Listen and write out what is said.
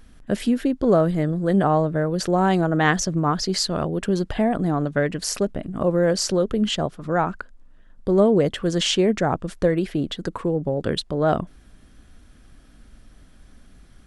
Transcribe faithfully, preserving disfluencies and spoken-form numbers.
A few feet below him, Lynn Oliver was lying on a mass of mossy soil which was apparently on the verge of slipping over a sloping shelf of rock, below which was a sheer drop of thirty feet to the cruel boulders below.